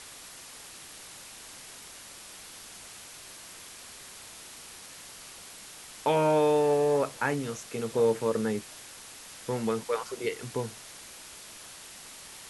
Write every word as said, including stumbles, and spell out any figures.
Oh, años que no juego Fortnite. Fue un buen juego en su tiempo.